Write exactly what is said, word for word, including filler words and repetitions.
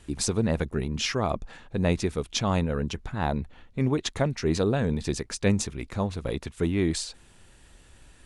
leaves of an evergreen shrub, a native of China and Japan, in which countries alone it is extensively cultivated for use.